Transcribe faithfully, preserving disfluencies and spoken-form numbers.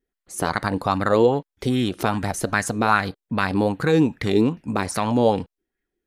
สารพันความรู้ที่ฟังแบบสบายๆบ่ายโมงครึ่งถึงบ่ายสองโมง